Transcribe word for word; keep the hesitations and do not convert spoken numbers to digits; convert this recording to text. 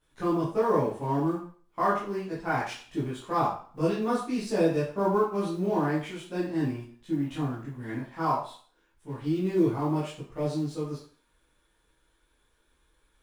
come a thorough farmer, heartily attached to his crop. But it must be said that Herbert was more anxious than any to return to Granite House, for he knew how much the presence of the